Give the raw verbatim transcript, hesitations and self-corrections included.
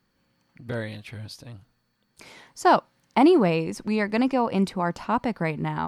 Very interesting. So anyways, we are going to go into our topic right now.